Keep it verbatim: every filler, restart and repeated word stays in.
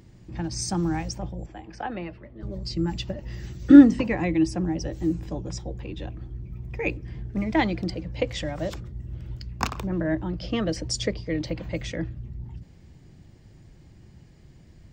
kind of summarize the whole thing. So I may have written a little too much, but figure out how you're going to summarize it and fill this whole page up. Great. When you're done, you can take a picture of it. Remember, on Canvas, it's trickier to take a picture.